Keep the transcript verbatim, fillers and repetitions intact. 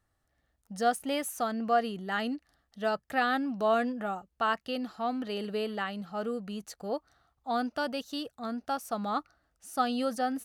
जसले Sunbury line र Cranbourne र पाकेनहम रेलवे लाइनहरू बिचको अन्तदेखि अन्तसम्म संयोजन